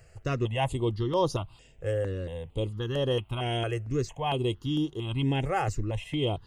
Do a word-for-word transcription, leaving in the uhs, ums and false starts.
di Africo Gioiosa eh, per vedere tra le due squadre chi eh, rimarrà sulla scia